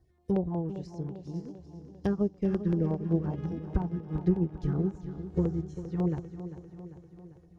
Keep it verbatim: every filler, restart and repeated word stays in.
Orange Sanguine, un recueil de Laure Bourali paru en deux mille quinze aux éditions La.